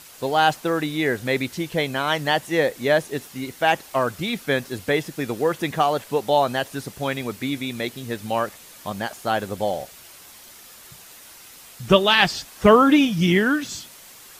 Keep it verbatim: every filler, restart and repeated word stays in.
the last thirty years. Maybe T K nine, that's it. Yes, it's the fact our defense is basically the worst in college football, and that's disappointing with B V making his mark on that side of the ball. The last thirty years?